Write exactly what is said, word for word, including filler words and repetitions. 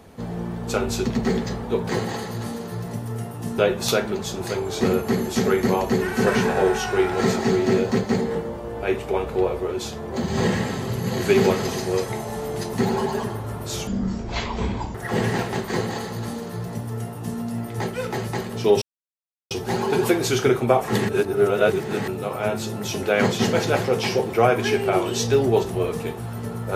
tend to update the segments and things uh, on the screen rather than refresh the whole screen once every uh, age blank or whatever it is. The V blank doesn't work. It's awesome. I didn't think this was going to come back from it. I had some doubts, especially after I swapped the driver chip out and it still wasn't working.